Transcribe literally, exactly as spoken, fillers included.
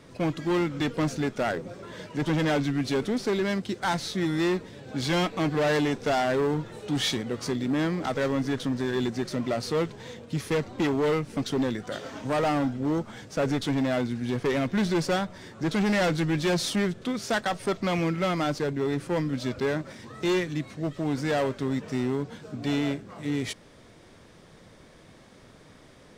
contrôle dépenses l'État. Le directeur général du budget, c'est lui-même qui assure gens employés l'État touchés. Donc c'est lui-même, à travers une direction, la direction de la solde, qui fait payroll fonctionnaire l'État. Voilà en gros sa direction générale du budget fait. Et en plus de ça, la direction générale du budget suit tout ça qu'a fait dans le monde là en matière de réforme budgétaire et lui proposer à l'autorité des